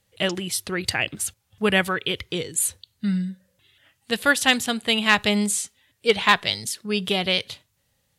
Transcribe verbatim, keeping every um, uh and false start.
at least three times, whatever it is. Mm-hmm. The first time something happens, it happens. We get it.